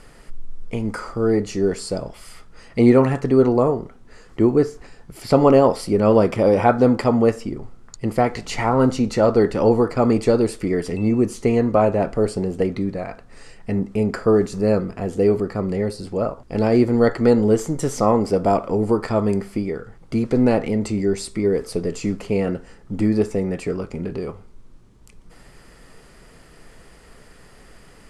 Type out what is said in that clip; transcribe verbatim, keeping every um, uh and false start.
encourage yourself. And you don't have to do it alone. Do it with someone else, you know, like have them come with you. In fact, challenge each other to overcome each other's fears, and you would stand by that person as they do that and encourage them as they overcome theirs as well. And I even recommend listen to songs about overcoming fear. Deepen that into your spirit so that you can do the thing that you're looking to do.